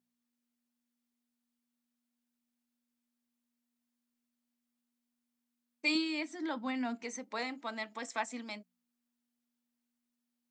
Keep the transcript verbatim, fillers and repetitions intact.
Sí, eso es lo bueno, que se pueden poner, pues, fácilmente.